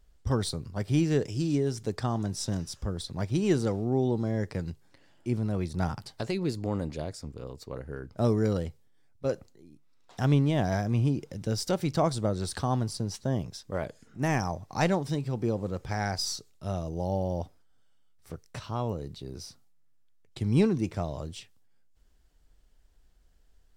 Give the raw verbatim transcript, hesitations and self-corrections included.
person. Like he's a, he is the common sense person. Like he is a rural American, even though he's not. I think he was born in Jacksonville. That's what I heard. Oh, really? But I mean, yeah. I mean, he the stuff he talks about is just common sense things. Right. Now, I don't think he'll be able to pass a law for colleges, community college.